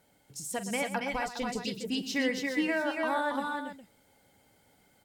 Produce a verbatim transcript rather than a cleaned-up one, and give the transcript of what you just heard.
to submit a question to be featured here on